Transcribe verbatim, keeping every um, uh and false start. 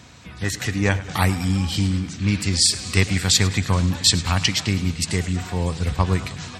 his career, that is he made his debut for Celtic on St Patrick's Day, made his debut for the Republic